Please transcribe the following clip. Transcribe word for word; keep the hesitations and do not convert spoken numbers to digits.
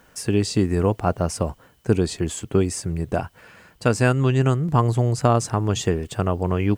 쓰리 씨디로 받아서 들으실 수도 있습니다. 자세한 문의는 방송사 사무실 전화번호